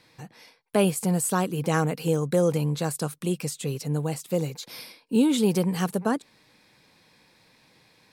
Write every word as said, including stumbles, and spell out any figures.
based in a slightly down-at-heel building just off Bleecker Street in the West Village, usually didn't have the budget.